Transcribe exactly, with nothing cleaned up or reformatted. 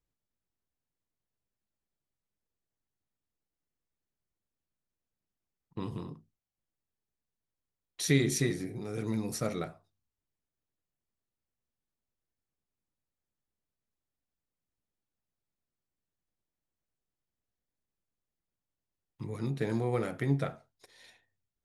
Ujú. Sí, sí, sí, no desmenuzarla. Bueno, tiene muy buena pinta.